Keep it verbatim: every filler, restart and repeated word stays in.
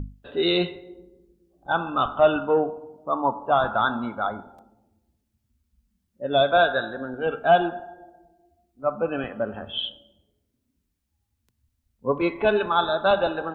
إيه؟ أما قلبه فمبتعد عني بعيد. العبادة اللي من غير قلب ربنا ما يقبلهاش. وبيتكلم على العبادة اللي من